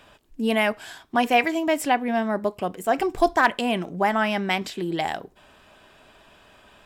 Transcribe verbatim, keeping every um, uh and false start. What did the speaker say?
You know, my favourite thing about Celebrity Memoir Book Club is I can put that in when I am mentally low.